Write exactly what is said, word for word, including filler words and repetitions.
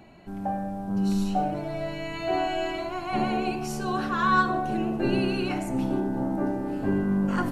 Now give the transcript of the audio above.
to shake. So how can we as people ever